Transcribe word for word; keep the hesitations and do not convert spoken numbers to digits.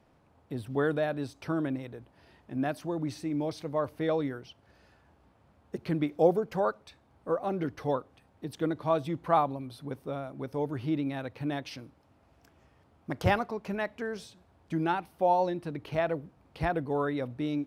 is where that is terminated. And that's where we see most of our failures. It can be over-torqued or under-torqued. It's going to cause you problems with, uh, with overheating at a connection. Mechanical connectors do not fall into the cate- category of being